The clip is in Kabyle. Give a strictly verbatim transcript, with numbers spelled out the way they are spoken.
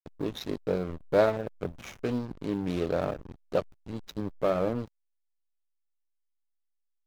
Usiperpar qedcen imir-a ddeqs n yisenfaren.